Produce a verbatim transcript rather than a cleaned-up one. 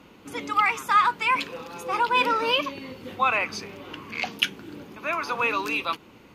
The door I saw out there, is that a way to leave? What exit? If there was a way to leave, I'm...